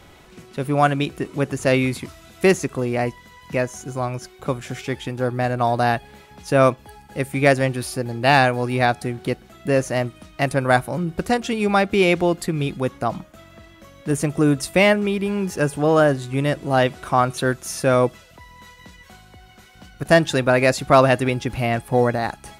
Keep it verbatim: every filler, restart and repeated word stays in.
So if you want to meet the, with the Saiyus physically, I guess, as long as COVID restrictions are met and all that. So if you guys are interested in that, well, you have to get this and enter in the raffle, and potentially you might be able to meet with them. This includes fan meetings as well as unit live concerts, so potentially, but I guess you probably have to be in Japan for that.